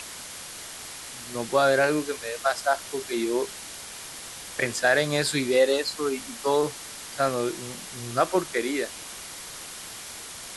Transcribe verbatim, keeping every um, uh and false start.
No puede haber algo que me dé más asco que yo pensar en eso y ver eso y, y todo. O sea, no- un- una porquería.